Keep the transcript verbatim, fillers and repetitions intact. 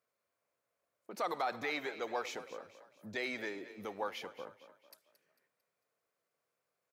We'll talk about David the worshiper. David the worshiper.